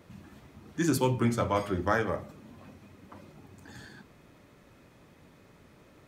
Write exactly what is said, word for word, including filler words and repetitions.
This is what brings about revival.